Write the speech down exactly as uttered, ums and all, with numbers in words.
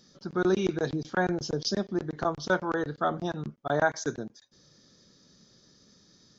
to believe that his friends have simply become separated from him by accident.